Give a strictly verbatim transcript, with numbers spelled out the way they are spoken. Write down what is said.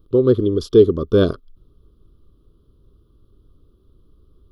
Don't make any mistake about that.